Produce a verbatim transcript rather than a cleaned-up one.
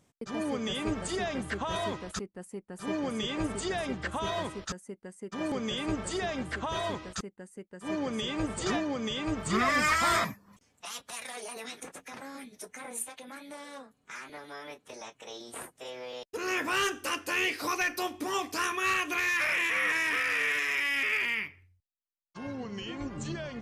祝您健康，祝您健康，祝您健康，祝您祝您健康。Eh, perro, ya levanta tu carrón, tu carro se está quemando. Ah, no mames, te la creíste, güey. ¡Levántate, hijo de tu puta madre!